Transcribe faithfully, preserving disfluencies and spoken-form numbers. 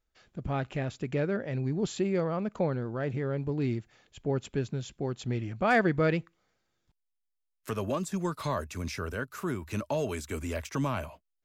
the podcast together, and we will see you around the corner right here on Believe Sports Business, Sports Media. Bye, everybody. For the ones who work hard to ensure their crew can always go the extra mile,